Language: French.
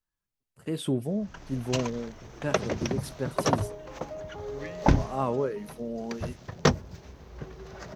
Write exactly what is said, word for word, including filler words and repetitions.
Très souvent, ils vont perdre de l'expertise. Oui, Ah ouais, ils vont,